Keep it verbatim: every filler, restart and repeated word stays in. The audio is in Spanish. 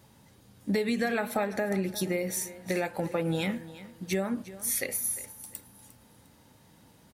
Debido a la falta de liquidez de la compañía, John Ces.